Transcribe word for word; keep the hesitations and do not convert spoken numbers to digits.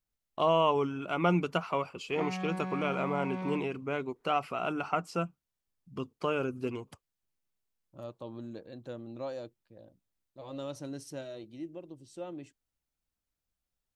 اه، والامان بتاعها وحش، هي مشكلتها كلها الامان، اتنين ايرباج وبتاع، في اقل حادثة بتطير الدنيا. آه طب ال... انت من رأيك، آه، لو انا مثلا لسه جديد برضو في السواقه، مش